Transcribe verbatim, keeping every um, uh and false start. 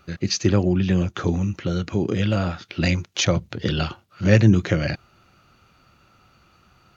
et stille og roligt Leonard Cohen-plade på, eller Lamb Chop, eller hvad det nu kan være.